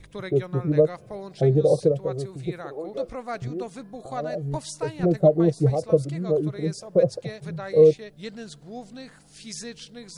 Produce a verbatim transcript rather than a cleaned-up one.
regionalnego, a w połączeniu z sytuacją w Iraku doprowadził do wybuchu, a nawet powstania tego państwa islamskiego, które jest obecnie, wydaje się, jednym z głównych fizycznych